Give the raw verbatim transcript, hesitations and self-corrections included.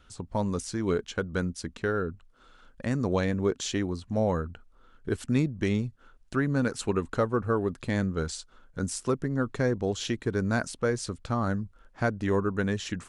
upon the Sea Witch had been secured, and the way in which she was moored. If need be, three minutes would have covered her with canvas, and slipping her cable, she could in that space of time, had the order been issued